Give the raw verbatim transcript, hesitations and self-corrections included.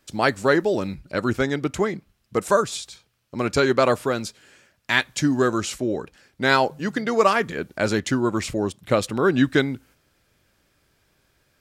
It's Mike Vrabel and everything in between. But first, I'm going to tell you about our friends at Two Rivers Ford. Now, you can do what I did as a Two Rivers Ford customer, and you can